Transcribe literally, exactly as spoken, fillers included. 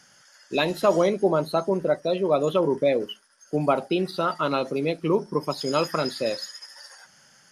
L'any següent començà a contractar jugadors europeus, convertint-se en el primer club professional francès.